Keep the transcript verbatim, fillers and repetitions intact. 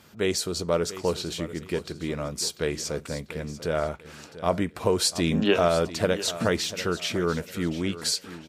Base was about as close as you could get to being on space, I think. And uh, I'll be posting uh, TEDx Christchurch here in a few weeks.